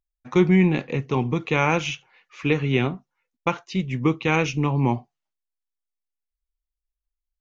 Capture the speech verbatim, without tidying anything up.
La commune est en bocage flérien, partie du bocage normand.